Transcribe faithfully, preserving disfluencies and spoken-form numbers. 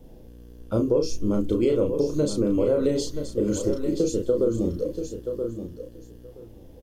Ambos mantuvieron pugnas memorables en los circuitos de todo el mundo.